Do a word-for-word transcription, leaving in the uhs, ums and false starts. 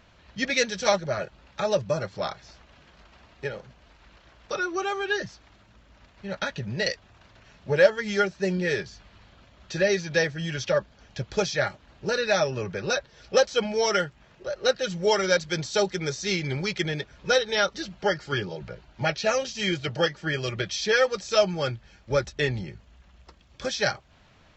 You begin to talk about it. I love butterflies. You know, whatever it is. You know, I can knit. Whatever your thing is, today's the day for you to start to push out. Let it out a little bit. Let let some water, let, let this water that's been soaking the seed and weakening it, let it now, just break free a little bit. My challenge to you is to break free a little bit. Share with someone what's in you. Push out.